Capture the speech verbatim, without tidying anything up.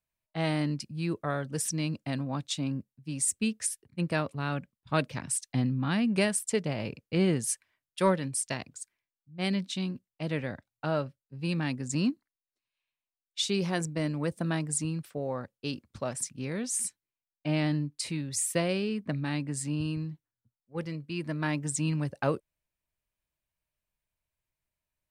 and you are listening and watching the Speaks Think Out Loud podcast. And my guest today is Jordan Staggs, managing editor of V Magazine. She has been with the magazine for eight plus years. And to say the magazine wouldn't be the magazine without